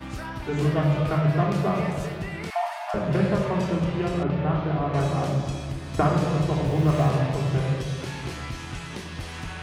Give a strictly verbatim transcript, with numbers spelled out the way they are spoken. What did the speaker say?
des sogenannten Samstags. Besser konzentrieren als nach der Arbeit an. Dann ist das doch ein wunderbares Konzept.